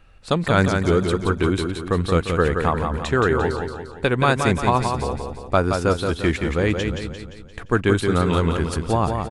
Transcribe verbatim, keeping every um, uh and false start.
Some kinds of goods are produced from such very common materials that it might seem possible, by the substitution of agents, to produce an unlimited supply.